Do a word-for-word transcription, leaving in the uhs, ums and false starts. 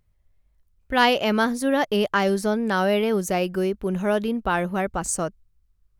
প্ৰায় এমাহজোৰা এই আয়োজন নাৱেৰে উজাই গৈ পোন্ধৰ দিন পাৰ হোৱাৰ পাছত